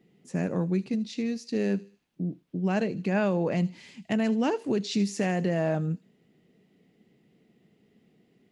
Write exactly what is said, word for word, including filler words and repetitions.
Set, or we can choose to let it go. And and I love what you said. Um,